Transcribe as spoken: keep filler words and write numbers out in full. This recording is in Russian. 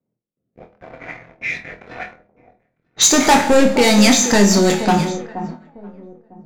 Что такое Пионерская зорька?